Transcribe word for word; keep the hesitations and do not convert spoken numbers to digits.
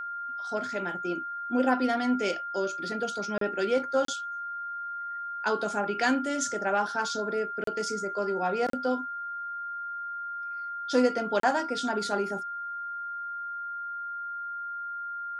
Jorge Martín. Muy rápidamente os presento estos nueve proyectos. Autofabricantes, que trabaja sobre prótesis de código abierto. Soy de temporada, que es una visualización